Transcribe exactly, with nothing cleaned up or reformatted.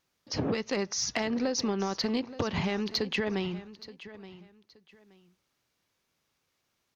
with its endless monotony put him to dreaming.